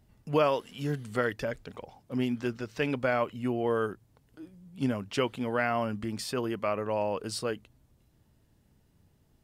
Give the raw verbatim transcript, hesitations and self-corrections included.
Well, you're very technical. I mean, the the thing about your, you know, joking around and being silly about it all is like,